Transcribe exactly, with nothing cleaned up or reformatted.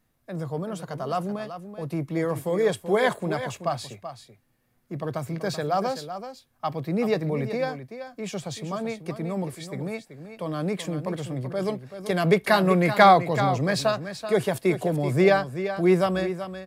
ενδεχομένως θα καταλάβουμε ότι οι πληροφορίες που έχουν αποσπάσει οι πρωταθλητές Ελλάδας από την ίδια την πολιτεία ίσως θα σημάνει και την όμορφη στιγμή το να ανοίξουν οι πόρτες των γηπέδων και να μπει κανονικά ο κόσμος μέσα και όχι αυτή η κωμωδία που είδαμε